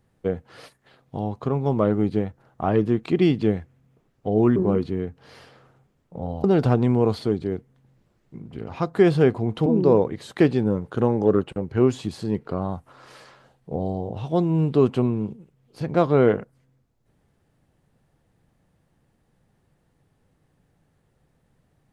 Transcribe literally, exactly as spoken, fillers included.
네. 어, 그런 것 말고 이제 아이들끼리 이제 어울리고 음, 이제 어, 학원을 다님으로써 이제 이제 학교에서의 공통 좀 음, 더 익숙해지는 그런 거를 좀 배울 수 있으니까 어, 학원도 좀 생각을